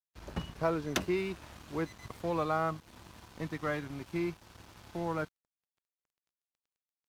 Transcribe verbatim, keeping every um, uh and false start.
Pelican key with a full alarm integrated in the key, four